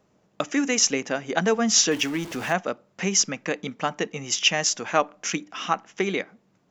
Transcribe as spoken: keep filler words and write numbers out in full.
A few days later, he underwent surgery to have a pacemaker implanted in his chest to help treat heart failure.